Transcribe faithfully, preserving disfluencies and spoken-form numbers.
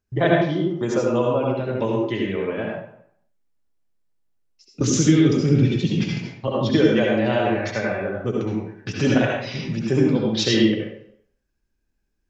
Gel ki mesela lavlar bir tane balık geliyor oraya. Isırıyor ısırıyor. Patlıyor yani ne alaka yani. Anladın mı? Bütün, bütün o şeyi